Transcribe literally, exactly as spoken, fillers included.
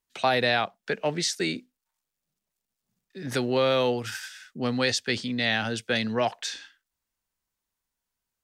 played out. But obviously the world, when we're speaking now, has been rocked